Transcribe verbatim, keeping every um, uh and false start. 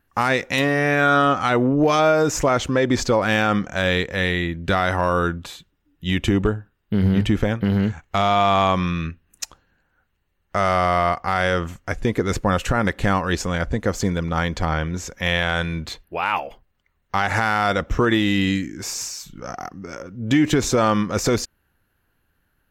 I am, I was, slash maybe still am a, a diehard YouTuber, mm-hmm. YouTube fan. Mm-hmm. Um, uh, I have, I think at this point, I was trying to count recently. I think I've seen them nine times, and wow, I had a pretty, uh, due to some association